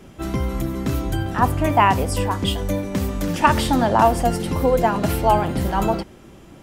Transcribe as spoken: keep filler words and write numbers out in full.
After that is traction. Traction allows us to cool down the fluorine to normal temperature.